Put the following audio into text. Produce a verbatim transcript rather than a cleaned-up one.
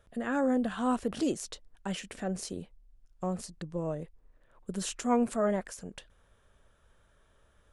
"An hour and a half at least, I should fancy," answered the boy, with a strong foreign accent.